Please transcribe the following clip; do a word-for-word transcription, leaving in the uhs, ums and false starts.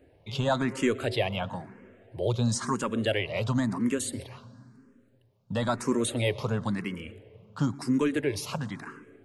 계약을 기억하지 아니하고 모든 사로잡은 자를 에돔에 넘겼습니다. 내가 두로성에 불을 보내리니 그 궁궐들을 사르리라.